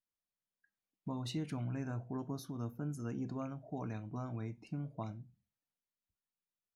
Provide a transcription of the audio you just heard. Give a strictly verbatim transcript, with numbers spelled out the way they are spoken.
某些种类的胡萝卜素的分子的一端或两端为烃环。